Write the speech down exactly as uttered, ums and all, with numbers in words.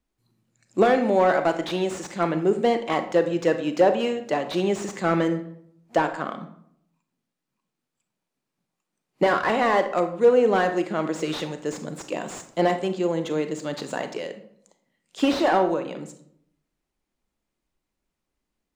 Learn more about the Genius is Common movement at w w w dot genius is common dot com. Now, I had a really lively conversation with this month's guest, and I think you'll enjoy it as much as I did. Keisha L. Williams